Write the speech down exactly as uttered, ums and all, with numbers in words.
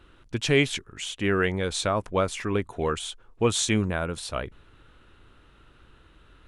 The chaser, steering a southwesterly course, was soon out of sight.